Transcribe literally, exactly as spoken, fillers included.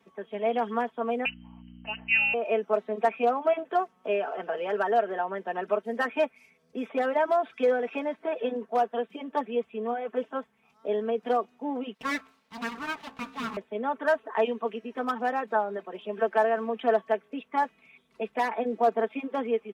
estacioneros más o menos el porcentaje de aumento, eh, en realidad el valor del aumento en el porcentaje, y si hablamos quedó el G N C en cuatrocientos diecinueve pesos el metro cúbico. En algunas estaciones, en otras hay un poquitito más barata, donde por ejemplo cargan mucho a los taxistas, está en cuatrocientos dieciséis